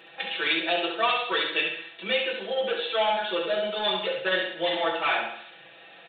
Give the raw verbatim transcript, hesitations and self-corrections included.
tree as the cross bracing to make this a little bit stronger so it doesn't go and get bent one more time.